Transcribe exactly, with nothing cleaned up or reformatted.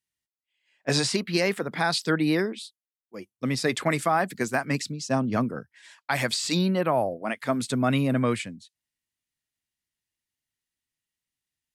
As a C P A for the past thirty years, wait, let me say twenty-five because that makes me sound younger. I have seen it all when it comes to money and emotions.